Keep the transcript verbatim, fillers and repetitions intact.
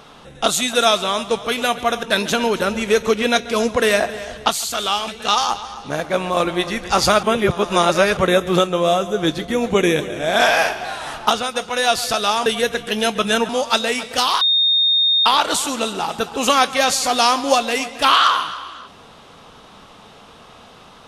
असी जरा अजान तो पहला पढ़ते टेंशन हो जाती, वेखो जी ना क्यों पढ़िया अस्सलाम का। मैं कहा मौलवी जी असा पढ़िया पढ़िया तुसा नमाज दे विच क्यों पढ़िया असा तो पढ़िया सलाम ये तो कई बंदे अलैका आ रसूल अल्लाह, तो तुसा आख्या सलाम अलैका।